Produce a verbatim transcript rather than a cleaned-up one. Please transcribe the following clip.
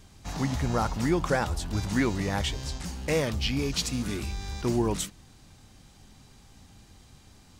where you can rock real crowds with real reactions. And G H T V, the world's